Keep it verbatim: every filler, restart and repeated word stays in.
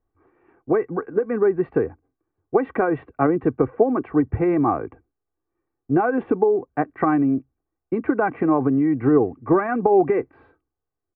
We, let me read this to you. West Coast are into performance repair mode. Noticeable at training, introduction of a new drill, ground ball gets.